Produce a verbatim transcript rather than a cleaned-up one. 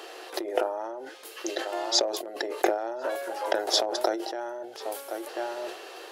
tiram, saus mentega, dan saus taichan, saus taichan.